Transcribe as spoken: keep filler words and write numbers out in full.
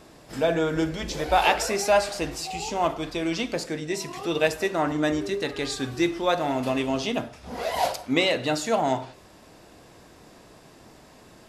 Là, le, le but, je ne vais pas axer ça sur cette discussion un peu théologique, parce que l'idée, c'est plutôt de rester dans l'humanité telle qu'elle se déploie dans, dans l'Évangile. Mais bien sûr, en,